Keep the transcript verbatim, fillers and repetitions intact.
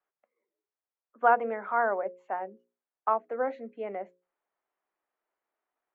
Vladimir Horowitz said, of the Russian pianists,